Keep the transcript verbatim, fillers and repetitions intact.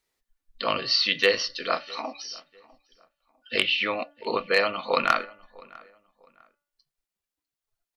dans le sud-est de la France, région Auvergne-Rhône-Alpes.